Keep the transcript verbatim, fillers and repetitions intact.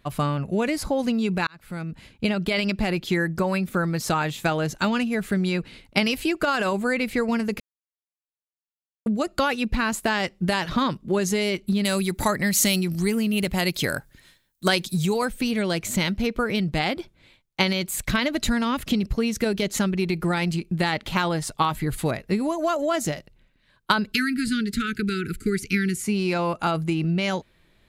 phone. What is holding you back from, you know, getting a pedicure, going for a massage, fellas? I want to hear from you. And if you got over it, if you're one of the, what got you past that that hump? Was it, you know, your partner saying you really need a pedicure? Like your feet are like sandpaper in bed and it's kind of a turn off. Can you please go get somebody to grind you, that callus off your foot? What, what was it? Um, Aaron goes on to talk about, of course, Aaron is C E O of the Male